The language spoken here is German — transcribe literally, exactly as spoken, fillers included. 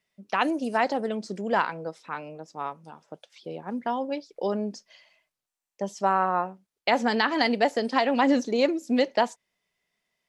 Dann die Weiterbildung zur Doula angefangen. Das war ja, vor vier Jahren, glaube ich. Und das war erstmal im Nachhinein die beste Entscheidung meines Lebens mit, dass